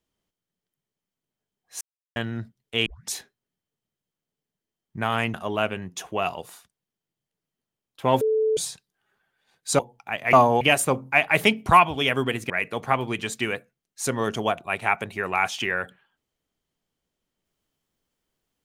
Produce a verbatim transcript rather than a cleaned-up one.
seven, eight, nine, eleven, twelve. twelve years. So I, I, oh. I guess they'll, I, I think probably everybody's right. They'll probably just do it similar to what like happened here last year.